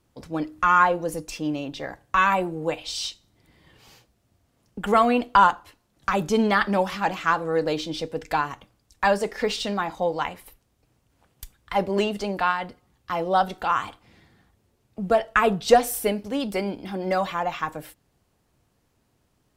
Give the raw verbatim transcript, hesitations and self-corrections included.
when I was a teenager. I wish. Growing up, I did not know how to have a relationship with God. I was a Christian my whole life. I believed in God. I loved God. But I just simply didn't know how to have a